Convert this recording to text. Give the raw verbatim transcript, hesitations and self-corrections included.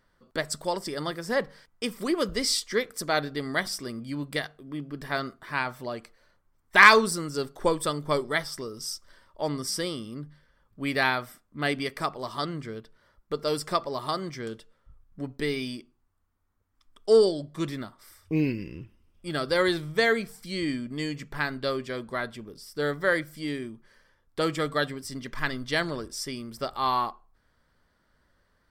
better quality. And like I said, if we were this strict about it in wrestling, you would get we would have, have like thousands of quote unquote wrestlers on the scene. We'd have maybe a couple of hundred, but those couple of hundred would be all good enough. Mm. You know, there is very few New Japan Dojo graduates. There are very few Dojo graduates in Japan in general, it seems, that are